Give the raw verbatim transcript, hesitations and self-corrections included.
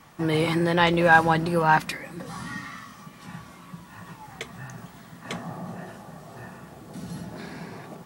me, and then I knew I wanted to go after him.